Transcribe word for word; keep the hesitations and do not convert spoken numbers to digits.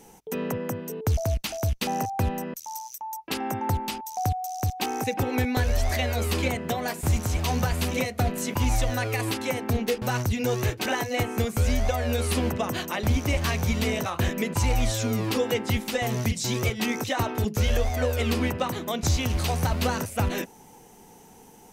C'est pour mes man qui traînent en skate dans la city en basket, anti-vie sur ma casquette. On débarque d'une autre planète. Nos idoles ne sont pas Hallyday, Aguilera, mais Jericho, Corey Dufresne, B G et Lucas. Pour dire le flow et Louis pas en chill, trans à Barça.